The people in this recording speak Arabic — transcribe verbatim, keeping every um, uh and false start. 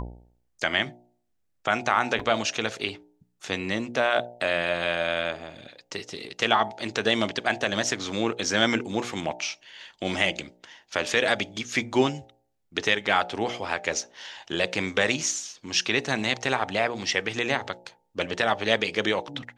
تمام. فانت عندك بقى مشكله في ايه؟ في ان انت آه ت- ت- تلعب، انت دايما بتبقى انت اللي ماسك زمور زمام الامور في الماتش ومهاجم، فالفرقه بتجيب في الجون، بترجع تروح وهكذا. لكن باريس مشكلتها ان هي بتلعب لعب مشابه للعبك، بل بتلعب لعب ايجابي اكتر.